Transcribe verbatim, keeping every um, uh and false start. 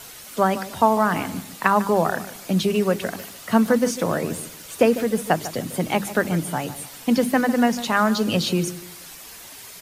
like Paul Ryan, Al Gore, and Judy Woodruff, come for the stories, stay for the substance and expert insights into some of the most challenging issues